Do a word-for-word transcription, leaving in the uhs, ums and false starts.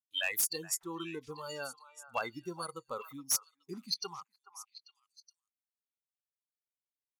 Life style സ്റ്റോറിൽ ലഭ്യമായ വൈവിധ്യമാർന്ന പെർഫ്യൂംസ് എനിക്കിഷ്ടമാണ്.